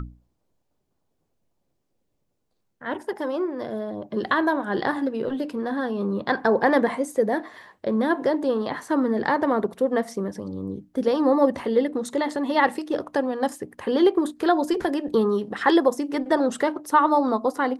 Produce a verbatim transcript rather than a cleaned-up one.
عارفة كمان آه، القعدة مع الأهل بيقولك إنها يعني أنا أو أنا بحس ده إنها بجد يعني أحسن من القعدة مع دكتور نفسي مثلا. يعني تلاقي ماما بتحللك مشكلة عشان هي عارفاكي أكتر من نفسك، تحللك مشكلة بسيطة جدا يعني بحل بسيط جدا، ومشكلة كانت صعبة ومنغصة عليكي